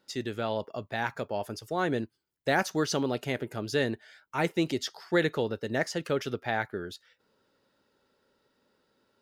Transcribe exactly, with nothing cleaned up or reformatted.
to develop a backup offensive lineman. That's where someone like Campen comes in. I think it's critical that the next head coach of the Packers